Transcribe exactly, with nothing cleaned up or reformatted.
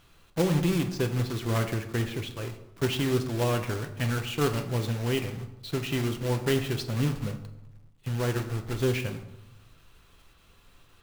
"Oh, indeed," said Missus Rogers graciously, for she was the lodger, and her servant was in waiting, so she was more gracious than intimate, in right of her position.